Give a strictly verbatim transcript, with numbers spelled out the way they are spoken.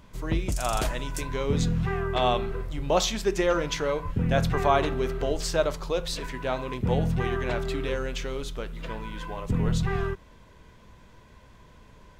Free, uh, anything goes. Um, you must use the Dare intro. That's provided with both set of clips. If you're downloading both, where you're going to have two Dare intros, but you can only use one, of course.